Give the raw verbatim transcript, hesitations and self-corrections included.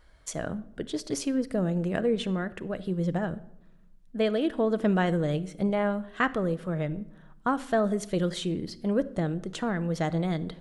So, but just as he was going, the others remarked what he was about. They laid hold of him by the legs, and now, happily for him, off fell his fatal shoes, and with them the charm was at an end.